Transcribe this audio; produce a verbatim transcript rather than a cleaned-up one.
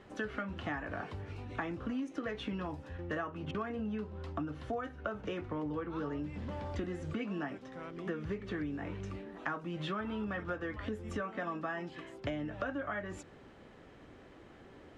from Canada. I am pleased to let you know that I'll be joining you on the fourth of April, Lord willing, to this big night, the Victory Night. I'll be joining my brother Christian Calambagne and other artists